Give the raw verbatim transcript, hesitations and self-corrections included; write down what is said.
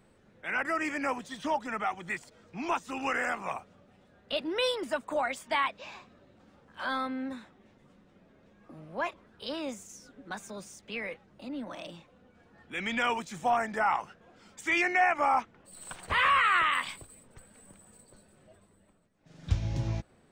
And I don't even know what you're talking about with this muscle whatever. It means, of course, that... Um... What is muscle spirit, anyway? Let me know what you find out. See you never! Ah!